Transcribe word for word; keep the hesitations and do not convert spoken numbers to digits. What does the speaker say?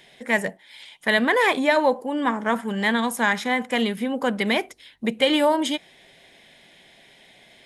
كذا. فلما انا هقياه واكون معرفه ان انا اصلا عشان اتكلم في مقدمات، بالتالي هو مش